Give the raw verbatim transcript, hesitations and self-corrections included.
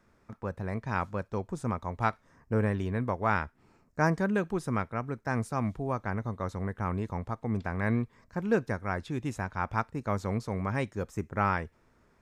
เปิดแถลงข่าวเปิดตัวผู้สมัครของพรรคโดยนายหลีนั้นบอกว่าการคัดเลือกผู้สมัครรับเลือกตั้งซ่อมผู้ว่าการนครเกาสงในคราวนี้ของพรรคก๊กมินตั๋งนั้นคัดเลือกจากรายชื่อที่สาขาพรรคที่เกาสงส่งมาให้เกือบสิบราย